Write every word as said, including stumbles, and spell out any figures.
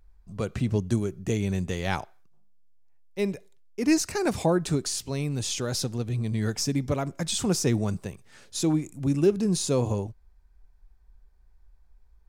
but people do it day in and day out. And it is kind of hard to explain the stress of living in New York City, but I'm, I just want to say one thing. So we, we lived in Soho